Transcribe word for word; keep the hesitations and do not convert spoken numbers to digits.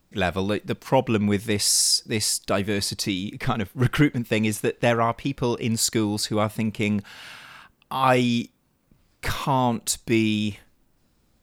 level, the problem with this this diversity kind of recruitment thing is that there are people in schools who are thinking, I can't be